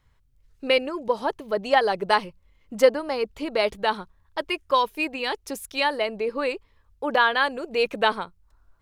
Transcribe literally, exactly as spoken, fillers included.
ਮੈਨੂੰ ਬਹੁਤ ਵਧੀਆ ਲੱਗਦਾ ਹੈ ਜਦੋਂ ਮੈਂ ਇੱਥੇ ਬੈਠਦਾ ਹਾਂ ਅਤੇ ਕੌਫੀ ਦੀਆਂ ਚੁਸਕੀਆਂ ਲੈਂਦੇ ਹੋਏ ਉਡਾਣਾਂ ਨੂੰ ਦੇਖਦਾ ਹਾਂ।